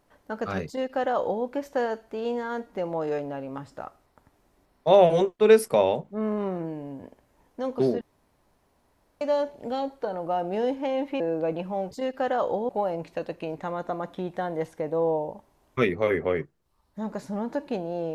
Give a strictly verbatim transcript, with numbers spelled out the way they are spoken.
なんか途はい。中からオーケストラっていいなって思うようになりました。ああ、本当ですか？おうん。なんかそれがあったのがミュンヘンフィルが日本中から大公演来た時にたまたま聞いたんですけど、はいはいはい。なんかその時に